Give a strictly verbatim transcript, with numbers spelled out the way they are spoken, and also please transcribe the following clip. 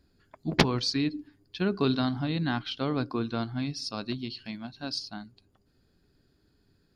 او پرسید: چرا گلدانهای نقشدار و گلدانهای ساده یک قیمت هستند؟